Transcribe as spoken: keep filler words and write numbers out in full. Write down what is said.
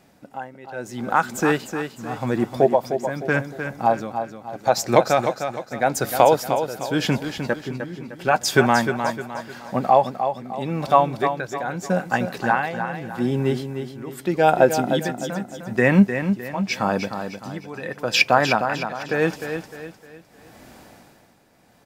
ein Meter siebenundachtzig, machen wir die Probe auf Exempel, also da passt locker, eine ganze Faust dazwischen, ich habe genügend Platz für meinen Mann und auch im Innenraum wirkt das Ganze ein klein wenig luftiger als im Ibiza, denn die Frontscheibe, die wurde etwas steiler eingestellt.